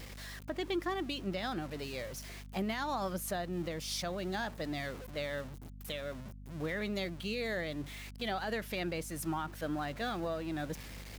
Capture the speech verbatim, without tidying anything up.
but they've been kind of beaten down over the years. And now all of a sudden they're showing up and they're they're they're wearing their gear, and you know other fan bases mock them like, oh well, you know this